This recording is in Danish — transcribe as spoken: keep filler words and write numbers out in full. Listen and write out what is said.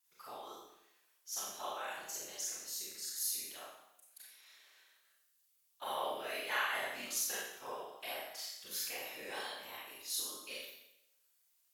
kåret som pårørende til mennesker med psykisk sygdom. Og øh, jeg er vildt spændt på, at du skal høre den her episode et.